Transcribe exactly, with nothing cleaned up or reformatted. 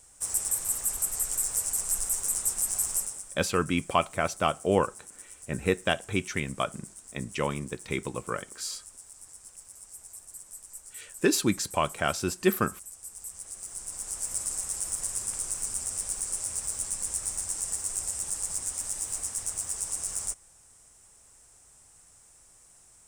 S R B podcast dot org, and hit that Patreon button and join the table of ranks. This week's podcast is different.